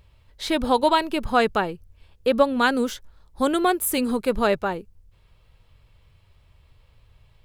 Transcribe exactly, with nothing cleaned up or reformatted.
সে ভগবানকে ভয় পায় এবং মানুষ হনুমন্ত সিংহকে ভয় পায়।